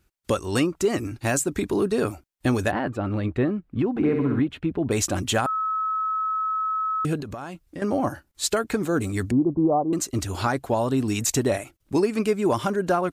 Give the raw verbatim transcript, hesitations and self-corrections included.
But LinkedIn has the people who do. And with ads on LinkedIn, you'll be able to reach people based on job to buy and more. Start converting your B two B audience into high-quality leads today. We'll even give you a one hundred dollars